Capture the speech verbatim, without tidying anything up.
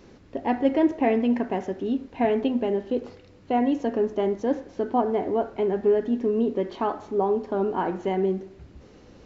the applicant's parenting capacity parenting benefits family circumstances support network and ability to meet the child's long term are examined